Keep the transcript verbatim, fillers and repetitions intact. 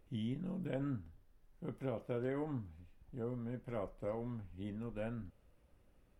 hin och den. Jag pratade om, ja, vi pratade om hin och den.